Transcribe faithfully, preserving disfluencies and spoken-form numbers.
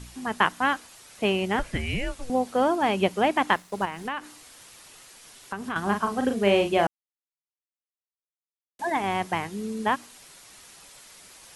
Mà tập á thì nó sẽ vô cớ mà giật lấy bài tập của bạn đó. Cẩn thận là không có đưa về giờ. Đó là bạn đó